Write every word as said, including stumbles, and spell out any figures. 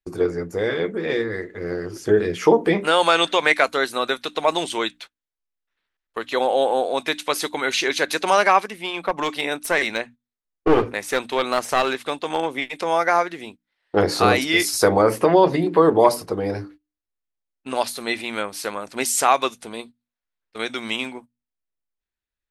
trezentos é, é, é, cer- é chopp, hein? Não, mas eu não tomei quatorze, não. Eu devo ter tomado uns oito. Porque on- on- ontem, tipo assim, eu, come- eu che- eu já tinha tomado uma garrafa de vinho com a Brooklyn antes de sair, né? Hum. Né, sentou ali na sala, ele ficando tomando um vinho e tomou uma garrafa de vinho. É, essa, essa Aí, semana você tomou vinho por bosta também, né? nossa, tomei vinho mesmo essa semana. Tomei sábado também. Tomei domingo.